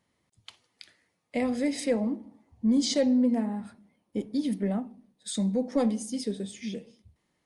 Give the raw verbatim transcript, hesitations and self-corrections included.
Hervé Féron, Michel Ménard et Yves Blein se sont beaucoup investis sur ce sujet.